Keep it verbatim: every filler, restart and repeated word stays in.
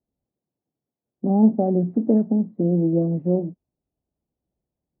Nossa, olha, eu super aconselho, e é um jogo